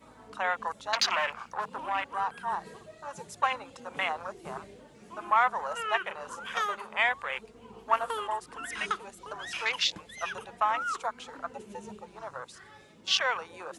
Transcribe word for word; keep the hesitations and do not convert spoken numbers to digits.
Clerical gentleman with the wide black hat was explaining to the man with him the marvelous mechanism of the new air brake, one of the most conspicuous illustrations of the divine structure of the physical universe. Surely you have